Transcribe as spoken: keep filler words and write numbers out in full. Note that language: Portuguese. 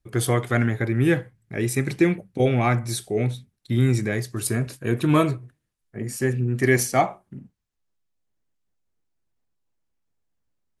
o pessoal que vai na minha academia, aí sempre tem um cupom lá de desconto, quinze, dez por cento. Aí eu te mando. Aí se você me interessar,